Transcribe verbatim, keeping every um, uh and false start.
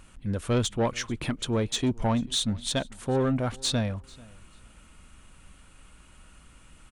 In the first watch we kept away two points and set fore and aft sail.